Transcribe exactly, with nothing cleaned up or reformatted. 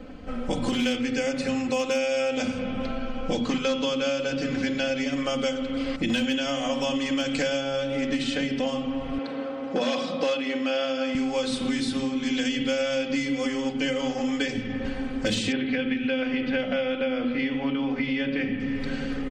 وكل بدعة ضلالة وكل ضلالة في النار. أما بعد، إن من أعظم مكائد الشيطان وأخطر ما يوسوس للعباد ويوقعهم به الشرك بالله تعالى في ألوهيته